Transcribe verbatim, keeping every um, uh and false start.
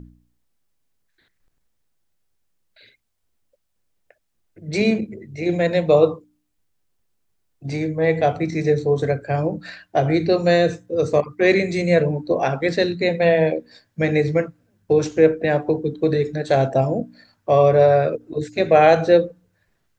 जी। जी मैंने बहुत जी मैं काफी चीजें सोच रखा हूँ। अभी तो मैं सॉफ्टवेयर इंजीनियर हूँ, तो आगे चल के मैं मैनेजमेंट पोस्ट पे अपने आप को खुद को देखना चाहता हूँ। और अ, उसके बाद जब